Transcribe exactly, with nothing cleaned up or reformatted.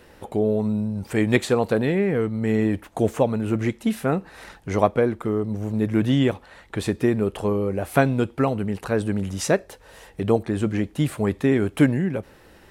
Qu'on fait une excellente année, mais conforme à nos objectifs. Hein. Je rappelle que vous venez de le dire, que c'était notre, la fin de notre plan deux mille treize deux mille dix-sept, et donc les objectifs ont été tenus.